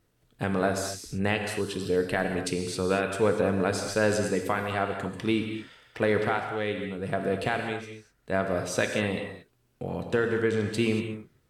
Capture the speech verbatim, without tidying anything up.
M L S Next, which is their academy team. So that's what the M L S says, is they finally have a complete player pathway. You know, they have the academies, they have a second or third division team,